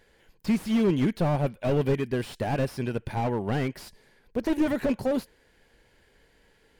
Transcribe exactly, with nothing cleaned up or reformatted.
T C U and Utah have elevated their status into the power ranks, but they've never come close.